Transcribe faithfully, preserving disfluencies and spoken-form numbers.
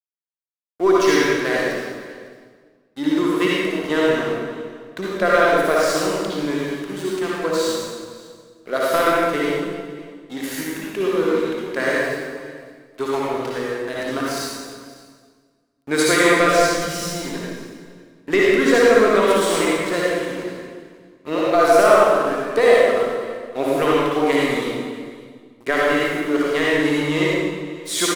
Ô Dieu le Père, il l'ouvrit pour bien long, tout alla de façon qu'il ne vit plus aucun poisson. La femme prit, il fut tout heureux et tout aise de rencontrer un limaçon. Ne soyons pas si difficiles. Les plus accommodants sont les plus habiles. On hasarde de terre en voulant trop gagner. Gardez-vous de rien gagner, surtout